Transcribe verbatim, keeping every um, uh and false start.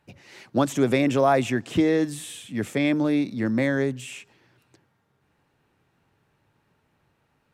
wants to evangelize your kids, your family, your marriage.